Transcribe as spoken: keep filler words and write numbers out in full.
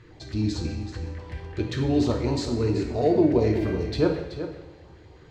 Easy. The tools are insulated all the way from the tip